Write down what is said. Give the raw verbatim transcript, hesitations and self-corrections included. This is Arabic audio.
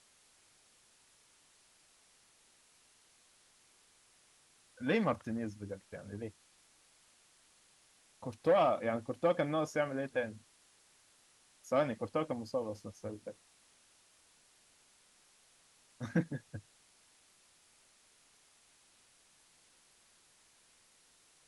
ليه مارتينيز بجد يعني ليه؟ كورتوا يعني كورتوا كان ناقص يعمل ايه تاني؟ ثواني، كورتوا كان مصاب اصلا السنه اللي فاتت.